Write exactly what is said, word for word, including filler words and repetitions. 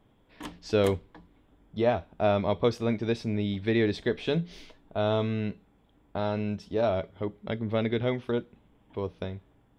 So yeah, um, I'll post a link to this in the video description. Um, and yeah, I hope I can find a good home for it. Poor thing.